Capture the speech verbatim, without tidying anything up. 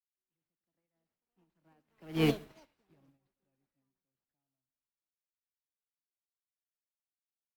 Cavaller.